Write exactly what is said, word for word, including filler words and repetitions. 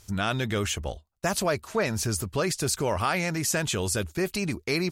non-negotiable. That's why Quince is the place to score high-end essentials at fifty to eighty